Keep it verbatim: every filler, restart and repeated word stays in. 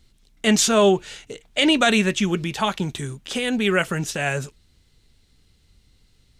And so anybody that you would be talking to can be referenced as